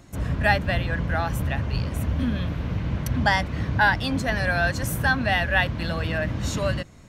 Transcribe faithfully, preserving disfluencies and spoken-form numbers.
right where your bra strap is. But uh, in general, just somewhere right below your shoulder.